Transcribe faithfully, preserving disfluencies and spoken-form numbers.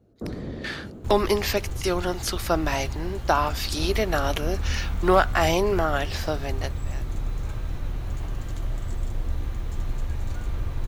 Um Infektionen zu vermeiden, darf jede Nadel nur einmal verwendet werden.